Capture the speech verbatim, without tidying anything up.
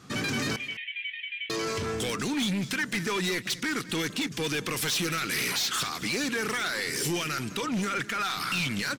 Con un intrépido y experto equipo de profesionales, Javier Herráez, Juan Antonio Alcalá, Iñaki